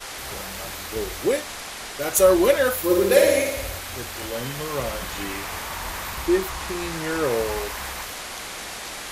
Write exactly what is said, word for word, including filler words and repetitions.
That's our winner for the day. It's Elaine Morangi, fifteen-year-old